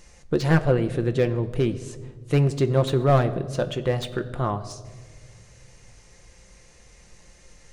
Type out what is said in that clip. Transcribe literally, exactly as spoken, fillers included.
But happily for the general peace, things did not arrive at such a desperate pass.